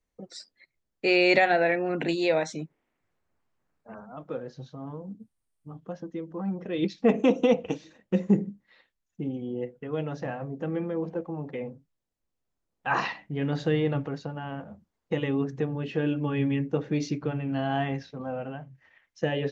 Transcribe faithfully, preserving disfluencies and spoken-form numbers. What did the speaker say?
Ups. Eh, Era nadar en un río así. Ah, pero esos son unos pasatiempos increíbles. Sí, este, bueno, o sea, a mí también me gusta como que, ah, yo no soy una persona que le guste mucho el movimiento físico ni nada de eso, la verdad. O sea, yo